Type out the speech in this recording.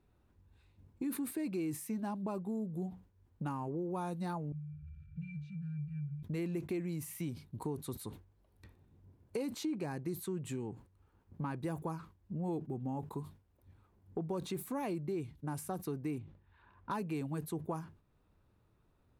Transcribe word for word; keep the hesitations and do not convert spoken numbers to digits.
Ifufe ga-esi na mgbago ugwu na ọwụwa anyanwụ n'elekere isii nke ụtụtụ. Echi ga-adịtụ jụụ ma bịakwa nwee okpomọkụ. Ụbọchị Fraịde na Satọde a ga-enwetụkwa